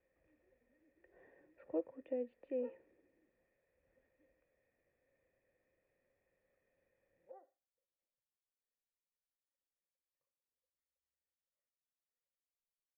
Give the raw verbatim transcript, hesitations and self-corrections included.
Сколько у тебя детей?